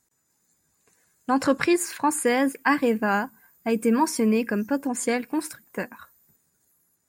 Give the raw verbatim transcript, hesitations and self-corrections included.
L'entreprise française Areva a été mentionnée comme potentiel constructeur.